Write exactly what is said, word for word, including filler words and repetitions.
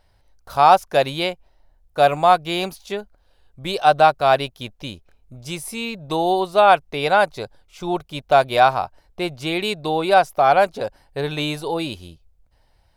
खास करियै कर्मा गेम्स च बी अदाकारी कीती, जिसी दो ज्हार तेरां च शूट कीता गेआ हा ते जेह्‌ड़ी दो ज्हार सतारां च रिलीज होई ही।